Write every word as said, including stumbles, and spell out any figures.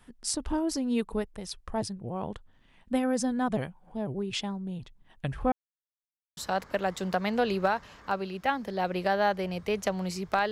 supposing you quit this present world, there is another where we shall meet, and where... per l'Ajuntament d'Oliva habilitant la brigada de neteja municipal